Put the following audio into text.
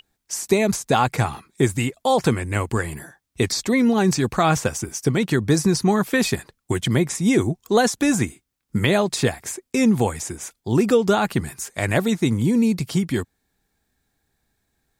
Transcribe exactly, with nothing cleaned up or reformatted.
Stamps dot com is the ultimate no-brainer. It streamlines your processes to make your business more efficient, which makes you less busy. Mail checks, invoices, legal documents, and everything you need to keep your